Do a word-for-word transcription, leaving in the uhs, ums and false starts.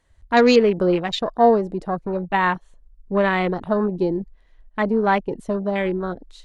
I really believe I shall always be talking of Bath when I am at home again. I do like it so very much.